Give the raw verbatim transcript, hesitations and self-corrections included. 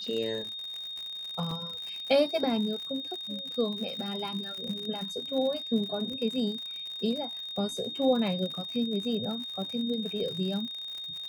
chia. Ờ. Ê, thế bà nhớ công thức thường mẹ bà làm là làm sữa chua ấy thường có những cái gì? Ý là có sữa chua này rồi có thêm cái gì nữa không? Có thêm nguyên vật liệu gì không?